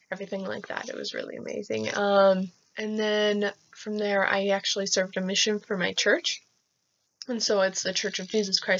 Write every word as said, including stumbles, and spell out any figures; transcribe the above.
everything like that. It was really amazing. Um, and then from there, I actually served a mission for my church. And so it's the Church of Jesus Christ